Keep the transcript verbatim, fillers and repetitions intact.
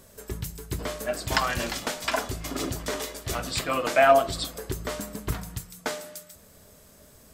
That's mine, and I'll just go to the balanced